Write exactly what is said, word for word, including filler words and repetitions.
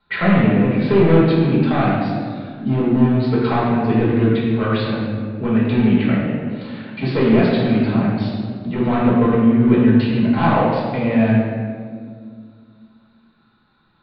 training. And if you say no too many times, you lose the confidence that you have a go-to person when they do need training. If you say yes too many times, you'll wind up burning you and your team out, and